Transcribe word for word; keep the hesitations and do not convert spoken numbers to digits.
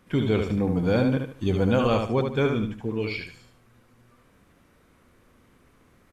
tudert n umdan yebna ɣef waddad n teknolojit.